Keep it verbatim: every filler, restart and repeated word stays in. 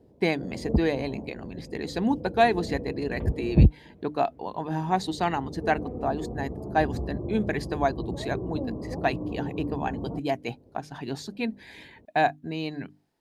TEMissä, työ- ja elinkeinoministeriössä, mutta kaivosjätedirektiivi, joka on vähän hassu sana, mutta se tarkoittaa just näitä kaivosten ympäristövaikutuksia, muita siis kaikkia, eikä vain niin kuin, että jäte kasaa jossakin, äh, niin